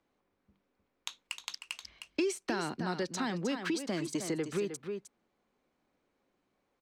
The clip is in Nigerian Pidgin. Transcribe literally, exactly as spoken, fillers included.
Easter na the time wey Christians dey celebrate